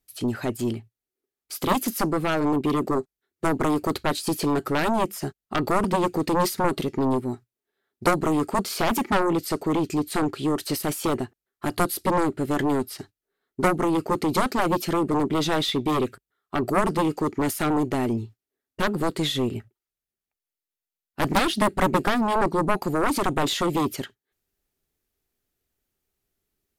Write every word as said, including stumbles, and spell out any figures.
не ходили. Встретятся, бывало, на берегу, добрый якут почтительно кланяется, а гордый якут и не смотрит на него. Добрый якут сядет на улице курить лицом к юрте соседа, а тот спиной повернется. Добрый якут идет ловить рыбу на ближайший берег, а гордый якут на самый дальний. Так вот и жили. Однажды пробегал мимо глубокого озера большой ветер.